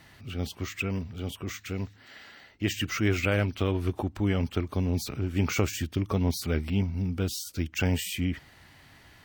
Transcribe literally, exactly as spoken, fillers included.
W związku z czym, w związku z czym jeśli przyjeżdżają, to wykupują tylko w większości tylko noclegi, bez tej części